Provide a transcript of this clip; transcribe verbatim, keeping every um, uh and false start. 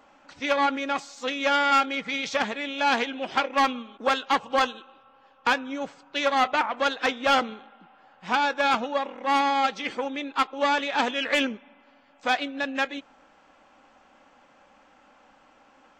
أكثر من الصيام في شهر الله المحرم، والأفضل أن يفطر بعض الأيام. هذا هو الراجح من أقوال أهل العلم، فإن النبي